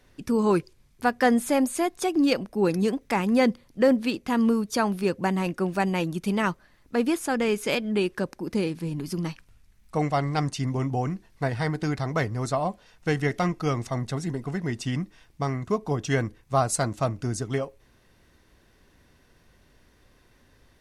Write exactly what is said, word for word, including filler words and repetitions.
thu hồi và cần xem xét trách nhiệm của những cá nhân, đơn vị tham mưu trong việc ban hành công văn này như thế nào. Bài viết sau đây sẽ đề cập cụ thể về nội dung này. Công văn năm chín bốn bốn ngày hai mươi tư tháng bảy nêu rõ về việc tăng cường phòng chống dịch bệnh covid mười chín bằng thuốc cổ truyền và sản phẩm từ dược liệu.